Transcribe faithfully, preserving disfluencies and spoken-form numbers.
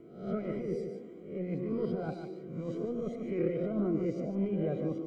Es, es, los, las, los fondos que reclaman, que son ellas, los